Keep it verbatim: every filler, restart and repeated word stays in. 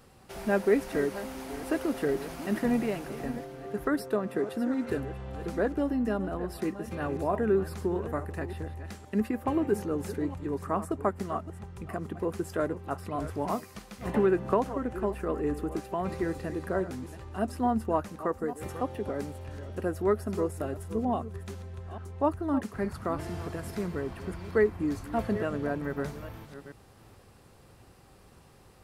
Now Grace Church, Central Church, and Trinity Anglican, the first stone church in the region. The red building down Melville Street is now Waterloo School of Architecture, and if you follow this little street, you will cross the parking lot and come to both the start of Absalon's Walk and to where the Gulf Horticultural is with its volunteer-attended gardens. Absalon's Walk incorporates the sculpture gardens that has works on both sides of the walk. Walk along to Craig's Crossing pedestrian bridge with great views up and down the Grand River.